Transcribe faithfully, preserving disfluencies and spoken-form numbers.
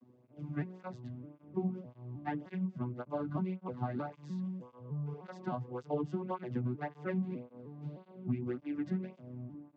Breakfast. And view from the balcony were highlights. The staff was also knowledgeable and friendly. We will be returning.